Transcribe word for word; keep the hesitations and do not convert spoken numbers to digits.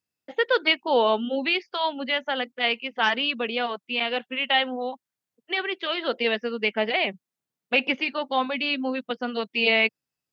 ऐसे तो देखो मूवीज तो मुझे ऐसा लगता है कि सारी ही बढ़िया होती हैं, अगर फ्री टाइम हो। अपनी अपनी चॉइस होती है वैसे तो देखा जाए। भाई किसी को कॉमेडी मूवी पसंद होती है,